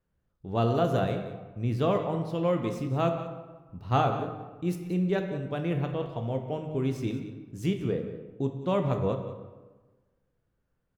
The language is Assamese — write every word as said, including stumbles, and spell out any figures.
ৱাল্লাজাই নিজৰ অঞ্চলৰ বেছিভাগ ভাগ ইষ্ট ইণ্ডিয়া কোম্পানীৰ হাতত সমৰ্পণ কৰিছিল, যিটোৱে উত্তৰ ভাগত